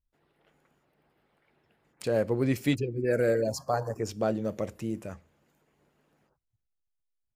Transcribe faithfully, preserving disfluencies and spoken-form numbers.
Cioè, è proprio difficile vedere la Spagna che sbaglia una partita.